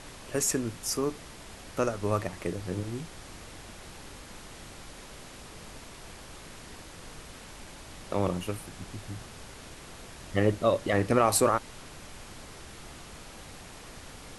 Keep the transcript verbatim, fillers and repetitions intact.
تحس ان الصوت طالع بوجع كده، فاهمني؟ تامر عاشور في- يعني اه يعني تامر عاشور ع-